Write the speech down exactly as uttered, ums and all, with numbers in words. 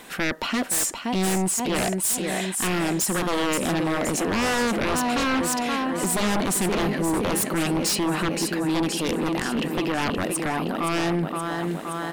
for pets, for pets and spirits. spirits. Um, so whether your animal is alive or is passed, Zen is somebody who is going to help you communicate with them to figure out what's going on.